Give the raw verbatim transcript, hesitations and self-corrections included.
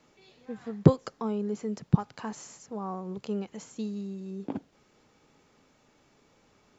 with a book or you listen to podcasts while looking at the sea